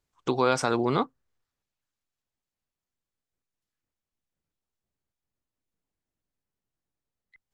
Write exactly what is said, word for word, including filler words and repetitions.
¿Tú juegas alguno?